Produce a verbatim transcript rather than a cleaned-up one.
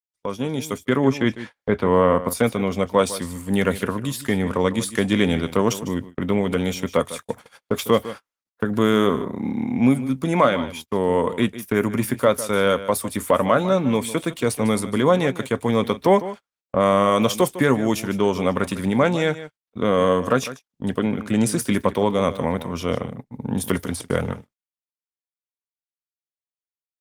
осложнений, что в первую очередь этого пациента нужно класть в нейрохирургическое, неврологическое отделение для того, чтобы придумывать дальнейшую тактику. Так что как бы мы понимаем, что эта рубрификация по сути формальна, но все-таки основное заболевание, как я понял, это то, а, на что в первую очередь должен обратить внимание э, врач, не помню, клиницист или патологоанатом. Это уже не столь принципиально.